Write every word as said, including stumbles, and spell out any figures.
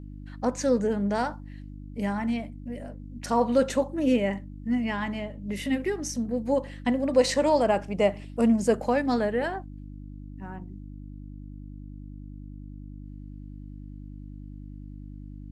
atıldığında yani e, tablo çok mu iyi? Yani düşünebiliyor musun? Bu bu hani bunu başarı olarak bir de önümüze koymaları yani